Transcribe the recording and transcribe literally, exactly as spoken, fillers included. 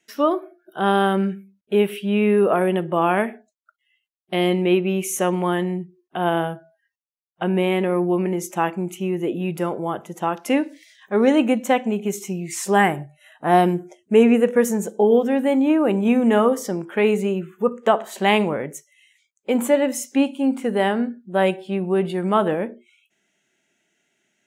Um, if you are in a bar and maybe someone, uh, a man or a woman is talking to you that you don't want to talk to, a really good technique is to use slang. Um, maybe the person's older than you and you know some crazy whipped up slang words. Instead of speaking to them like you would your mother,